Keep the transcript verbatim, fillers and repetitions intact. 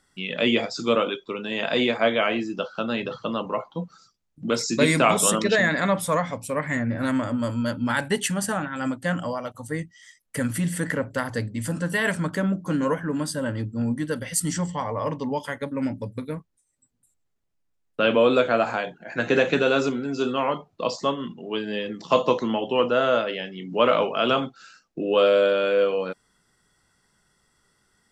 اي سيجاره الكترونيه، اي حاجه عايز يدخنها يدخنها براحته، بس دي طيب بتاعته بص انا كده، مش. يعني انا بصراحه بصراحه يعني انا ما ما ما ما عدتش مثلا على مكان او على كافيه كان فيه الفكره بتاعتك دي. فانت تعرف مكان ممكن نروح له مثلا يبقى موجوده بحيث نشوفها على ارض الواقع قبل ما نطبقها؟ طيب اقول لك على حاجه، احنا كده كده لازم ننزل نقعد اصلا ونخطط الموضوع ده يعني بورقه وقلم و...